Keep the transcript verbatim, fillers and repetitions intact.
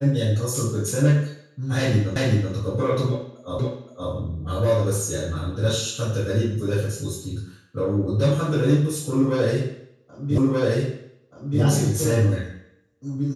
يعني تواصل بلسانك إمم. عادي عادي بنتقبّله طول ما مع بعض بس يعني ما عندناش حد غريب وداخل في وسطينا، لو قدّام حد غريب بُص كلّه بقى إيه، بي كلّه بقى إيه، بيمسك بيعتبر لسانه يعني. بي